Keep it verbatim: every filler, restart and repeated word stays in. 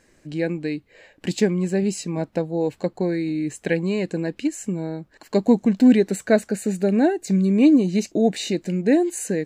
легендой. Причем независимо от того, в какой стране это написано, в какой культуре эта сказка создана, тем не менее, есть общие тенденции.